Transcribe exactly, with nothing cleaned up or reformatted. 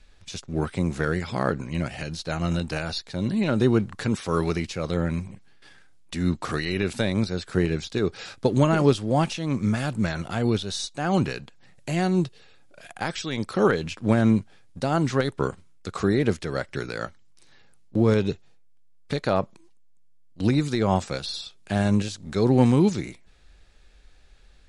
just working very hard, and, you know, heads down on the desk, and, you know, they would confer with each other and do creative things as creatives do. But when I was watching Mad Men, I was astounded and actually encouraged when Don Draper, the creative director there, would pick up, leave the office, and just go to a movie.